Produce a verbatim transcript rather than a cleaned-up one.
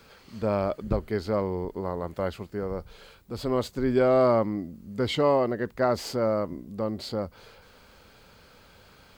de, del que és l'entrada i sortida de, de la Mestrilla. D'això, en aquest cas, eh, doncs, eh,